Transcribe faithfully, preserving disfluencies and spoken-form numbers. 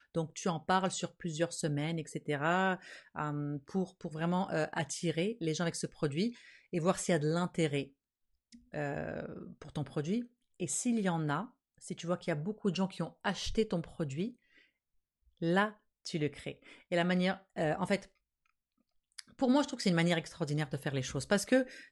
Donc, tu en parles sur plusieurs semaines, et cetera euh, pour, pour vraiment euh, attirer les gens avec ce produit et voir s'il y a de l'intérêt euh, pour ton produit. Et s'il y en a, si tu vois qu'il y a beaucoup de gens qui ont acheté ton produit, là, tu le crées. Et la manière, euh, en fait, pour moi, je trouve que c'est une manière extraordinaire de faire les choses parce que